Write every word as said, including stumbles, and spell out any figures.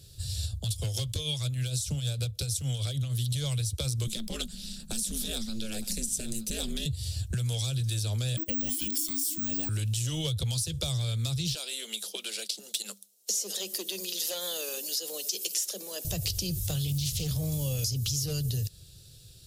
Entre report, annulation et adaptation aux règles en vigueur, l'espace Bocapole a souffert de la crise sanitaire, mais le moral est désormais au beau fixe. Le duo a commencé par Marie Jarry au micro de Jacqueline Pinot. C'est vrai que deux mille vingt, euh, nous avons été extrêmement impactés par les différents euh, épisodes